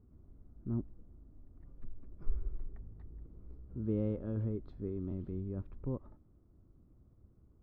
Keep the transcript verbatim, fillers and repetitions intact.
No. V A O H V maybe you have to put.